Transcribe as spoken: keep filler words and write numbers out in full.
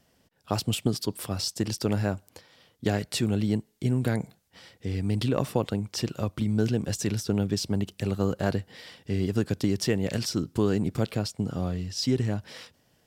Rasmus Smedstrup fra Stillestunder her. Jeg tuner lige ind endnu en gang øh, med en lille opfordring til at blive medlem af Stillestunder, hvis man ikke allerede er det. Øh, jeg ved godt, det er irriterende, jeg altid bryder ind i podcasten og øh, siger det her.